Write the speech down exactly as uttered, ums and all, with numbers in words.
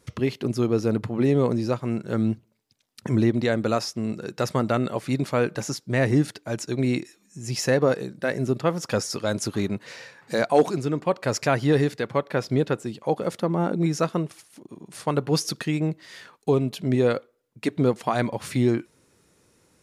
spricht und so über seine Probleme und die Sachen ähm, im Leben, die einen belasten, dass man dann auf jeden Fall, dass es mehr hilft, als irgendwie sich selber da in so einen Teufelskreis reinzureden. Äh, auch in so einem Podcast. Klar, hier hilft der Podcast mir tatsächlich auch öfter mal irgendwie Sachen f- von der Brust zu kriegen und mir gibt mir vor allem auch viel